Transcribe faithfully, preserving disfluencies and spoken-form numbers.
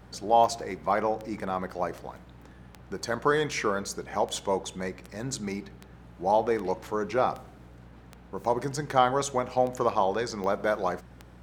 has lost a vital economic lifeline, the temporary insurance that helps folks make ends meet while they look for a job. Republicans in Congress went home for the holidays and let that life